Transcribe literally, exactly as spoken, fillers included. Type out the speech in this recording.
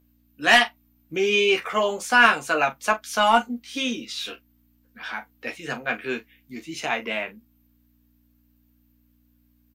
และมีโครงสร้างสลับซับซ้อนที่สุดนะครับแต่ที่สำคัญคืออยู่ที่ชายแดน